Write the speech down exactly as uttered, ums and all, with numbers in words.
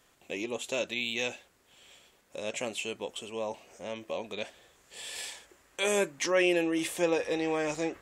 Now you lost out the uh, uh, transfer box as well, um, but I'm gonna uh, drain and refill it anyway, I think.